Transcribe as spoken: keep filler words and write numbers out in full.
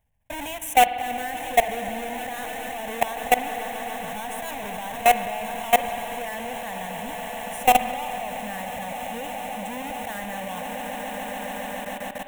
सट्टामा क्यारिबियनका परिवर्तन भाषाहरूबाट बर्नआउट पियानोका लागि शब्द अपनाएका थिए जुन कानावा